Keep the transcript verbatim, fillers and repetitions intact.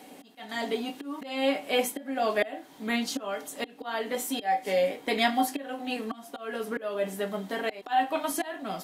mi canal de YouTube de este blogger, Ben Shorts, el cual decía que teníamos que reunirnos todos los bloggers de Monterrey para conocernos.